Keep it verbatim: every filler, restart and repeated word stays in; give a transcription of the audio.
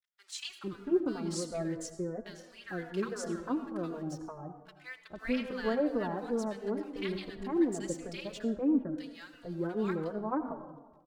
And chief among the rebellious spirits, as leader and counselor among the pod, appeared the brave lad who had once been the companion of the princess in danger, the young Lord of Arkell.